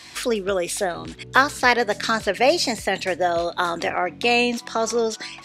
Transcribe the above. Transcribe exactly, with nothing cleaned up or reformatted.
hopefully really soon. Outside of the Conservation Center though, um, there are games, puzzles,